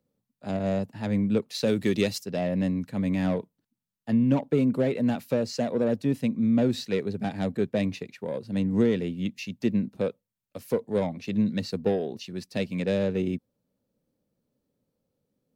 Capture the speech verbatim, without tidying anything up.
uh, having looked so good yesterday and then coming out and not being great in that first set, although I do think mostly it was about how good Bencic was. I mean, really, you, she didn't put a foot wrong. She didn't miss a ball. She was taking it early.